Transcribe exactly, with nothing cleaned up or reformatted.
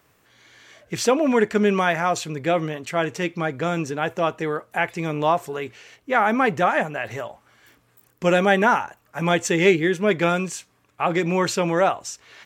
If someone were to come in my house from the government and try to take my guns and I thought they were acting unlawfully, yeah, I might die on that hill. But I might not. I might say, hey, here's my guns. I'll get more somewhere else.